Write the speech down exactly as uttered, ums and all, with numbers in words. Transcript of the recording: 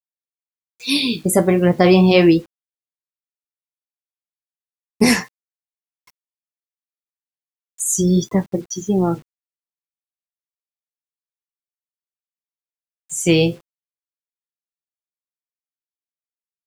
Esa película está bien heavy. Sí, está fuertísima. Sí.